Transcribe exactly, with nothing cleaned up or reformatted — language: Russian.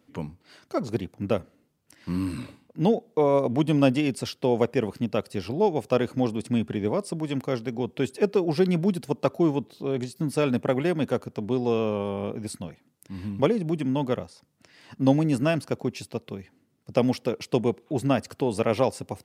Гриппом. Как с гриппом, да. Mm. Ну, э, будем надеяться, что, во-первых, не так тяжело, во-вторых, может быть, мы и прививаться будем каждый год. То есть это уже не будет вот такой вот экзистенциальной проблемой, как это было весной. Mm-hmm. Болеть будем много раз. Но мы не знаем, с какой частотой. Потому что, чтобы узнать, кто заражался повторно,